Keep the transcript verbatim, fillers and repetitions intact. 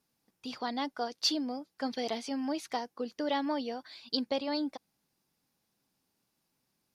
Tijuanaco, Chimu, Confederación Muisca, Cultura Moyo, Imperio Inca.